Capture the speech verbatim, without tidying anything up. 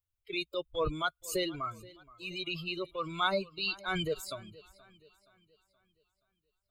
escrito por Matt Selman y dirigido por Mike B. Anderson.